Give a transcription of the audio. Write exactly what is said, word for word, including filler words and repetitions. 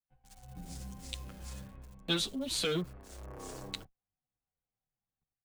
There's also